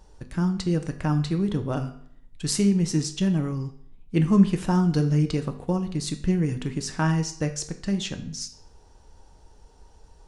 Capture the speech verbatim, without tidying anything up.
the county of the county widower, to see Missus General, in whom he found a lady of a quality superior to his highest expectations.